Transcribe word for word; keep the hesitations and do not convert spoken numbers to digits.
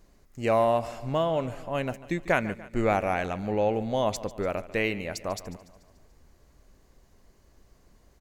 Ja mä oon aina tykännyt pyöräillä, mulla on ollut maastopyörä teiniästä asti.